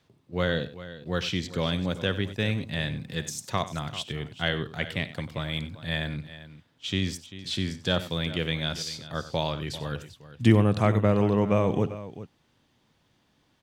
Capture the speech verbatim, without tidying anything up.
where where she's going with everything, and it's top notch, dude. I I can't complain, and she's she's definitely giving us our quality's worth. Do you want to talk about a little about what